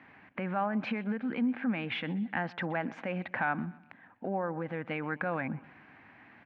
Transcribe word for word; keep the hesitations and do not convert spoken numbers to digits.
They volunteered little information as to whence they had come, or whither they were going.